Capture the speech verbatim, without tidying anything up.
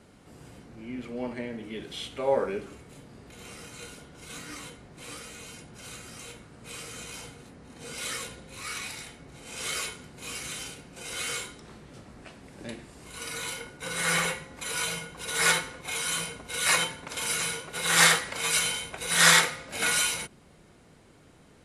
Use one hand to get it started. Okay.